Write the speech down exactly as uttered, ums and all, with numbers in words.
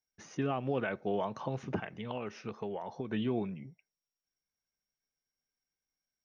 希腊末代国王康斯坦丁二世和王后的幼女。